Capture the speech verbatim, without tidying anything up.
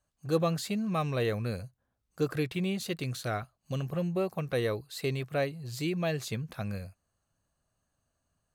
गोबांसिन मामलायावनो, गोख्रैथिनि सेटिंग्सा मोनफ्रोमबो घन्टायाव से निफ्राय जि माइलसिम थाङो।